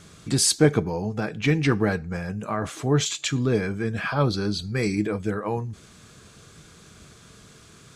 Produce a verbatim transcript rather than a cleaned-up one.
Despicable that gingerbread men are forced to live in houses made of their own